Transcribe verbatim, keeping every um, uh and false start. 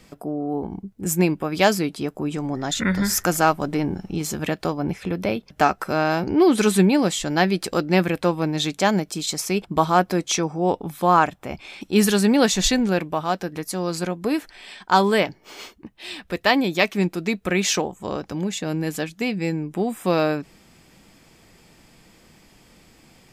яку з ним пов'язують, яку йому начебто uh-huh. сказав один із врятованих людей. Так, ну, зрозуміло, що навіть одне врятоване життя на ті часи багато чого варте. І зрозуміло, що Шиндлер багато для цього зробив, але питання, як він туди прийшов, тому що не завжди він був